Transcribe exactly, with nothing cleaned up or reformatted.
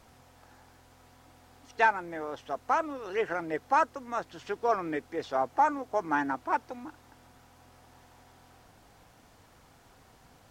Φτάναμε ως το πάνω, ρίχναμε πάτωμα, το σηκώναμε πίσω απάνω, ακόμα ένα πάτωμα.